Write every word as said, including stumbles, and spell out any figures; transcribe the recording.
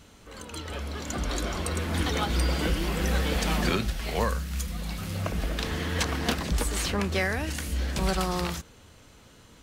Good pour. This is from Gareth. A little